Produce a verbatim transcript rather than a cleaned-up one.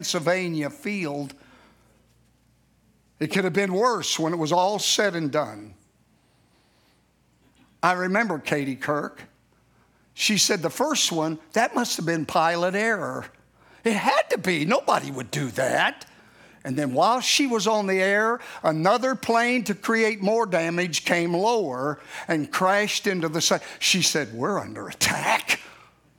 Pennsylvania field. It could have been worse when it was all said and done. I remember Katie Kirk. She said the first one, that must have been pilot error. It had to be. Nobody would do that. And then while she was on the air, another plane to create more damage came lower and crashed into the side. She said, we're under attack.